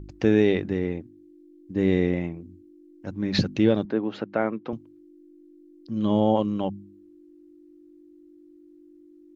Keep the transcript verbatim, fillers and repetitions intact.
de, de, de administrativa no te gusta tanto, no, no